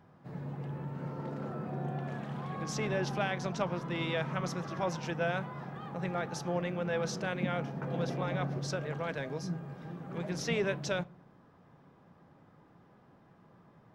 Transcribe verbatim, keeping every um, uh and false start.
You can see those flags on top of the uh, Hammersmith Depository there. Nothing like this morning when they were standing out, almost flying up, certainly at right angles. And we can see that uh,